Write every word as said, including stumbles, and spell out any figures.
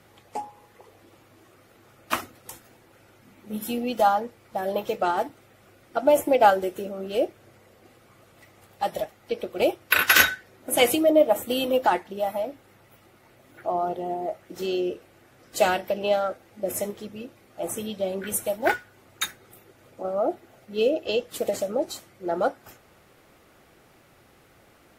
भीगी हुई दाल डालने के बाद अब मैं इसमें डाल देती हूँ ये अदरक के टुकड़े। बस ऐसे ही मैंने रफली इन्हें काट लिया है। और ये चार कलियां लहसुन की भी ऐसे ही जाएंगी इसके अंदर। और ये एक छोटा चम्मच नमक,